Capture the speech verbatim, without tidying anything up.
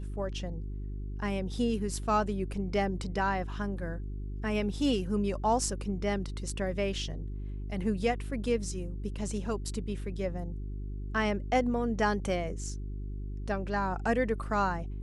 fortune. I am he whose father you condemned to die of hunger. I am he whom you also condemned to starvation, and who yet forgives you because he hopes to be forgiven. I am Edmond Dantès." Danglars uttered a cry